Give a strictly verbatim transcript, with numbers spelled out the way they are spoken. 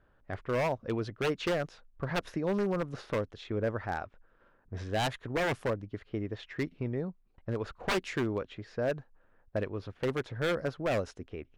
After all, it was a great chance, perhaps the only one of the sort that she would ever have. Missus Ashe could well afford to give Katy this treat, he knew, and it was quite true what she said, that it was a favour to her as well as to Katy.